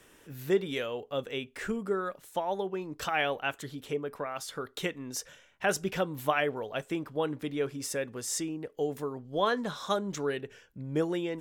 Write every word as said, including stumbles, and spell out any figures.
video of a cougar following Kyle after he came across her kittens has become viral. I think one video he said was seen over one hundred million